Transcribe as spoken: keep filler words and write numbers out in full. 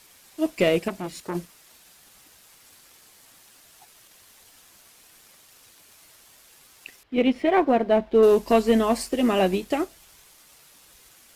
Ok, capisco. Ieri sera ho guardato Cose Nostre, Malavita.